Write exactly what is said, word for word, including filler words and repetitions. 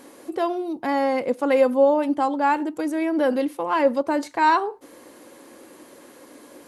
Então, eh, eu falei: "Eu vou em tal lugar e depois eu ia andando". Ele falou: "Ah, eu vou estar de carro".